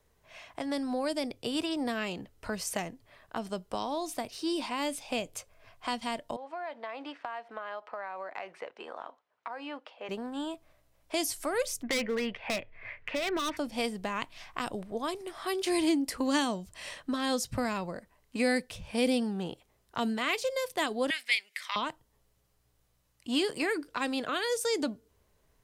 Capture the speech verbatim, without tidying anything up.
And then more than eighty-nine percent of the balls that he has hit have had over a ninety-five mile per hour exit velo. Are you kidding me? His first big league hit came off of his bat at one hundred twelve miles per hour. You're kidding me. Imagine if that would have been caught. You, you're, I mean, honestly, the